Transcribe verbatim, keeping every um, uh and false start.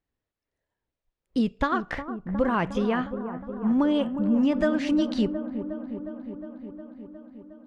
Итак, братья, мы не должники.